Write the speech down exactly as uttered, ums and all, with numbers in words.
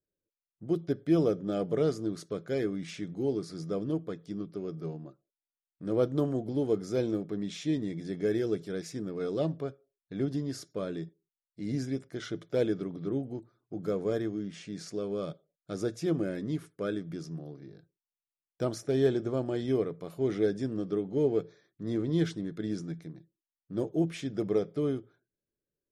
Будто пел однообразный успокаивающий голос из давно покинутого дома. Но в одном углу вокзального помещения, где горела керосиновая лампа, люди не спали и изредка шептали друг другу уговаривающие слова, а затем и они впали в безмолвие. Там стояли два майора, похожие один на другого не внешними признаками, но общей добротою